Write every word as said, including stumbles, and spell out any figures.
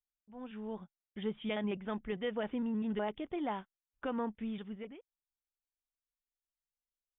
Bonjour, je suis un exemple de voix féminine de a cappella. Comment puis-je vous aider?